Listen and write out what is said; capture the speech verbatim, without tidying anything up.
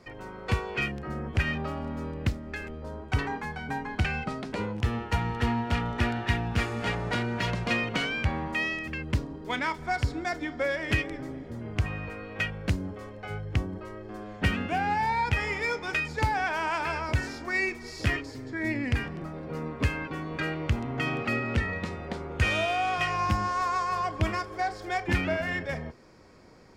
When I first met you, babe, baby, you were just sweet sixteen. Oh, when I first met you, baby,